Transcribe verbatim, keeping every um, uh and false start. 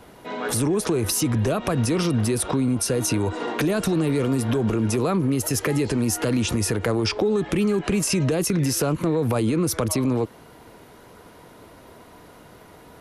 Взрослые всегда поддержат детскую инициативу. Клятву на верность добрым делам вместе с кадетами из столичной сороковой школы принял председатель десантного военно-спортивного